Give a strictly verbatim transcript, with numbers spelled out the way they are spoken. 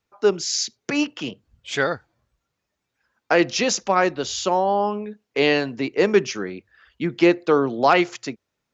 them speaking. Sure. I just by the song and the imagery, you get their life together.